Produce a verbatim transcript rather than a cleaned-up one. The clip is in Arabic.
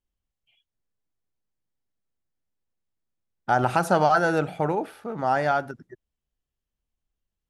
على حسب عدد الحروف معايا عدد كده.